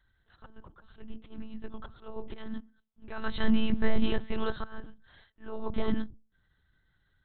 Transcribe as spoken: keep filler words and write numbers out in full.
זה כל כך לגיטימי, זה כל כך לא הוגן. גם מה שאני והיא עשינו לך אז לא הוגן.